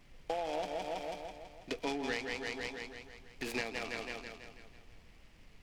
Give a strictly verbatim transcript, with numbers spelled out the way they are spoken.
The O-ring is now now now now now.